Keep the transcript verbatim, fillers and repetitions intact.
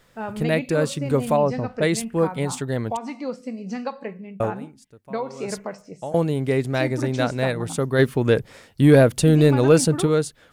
connect us. You can go follow us on Facebook, Instagram, and on the engage magazine dot net. We're so grateful that you have tuned in to listen to us.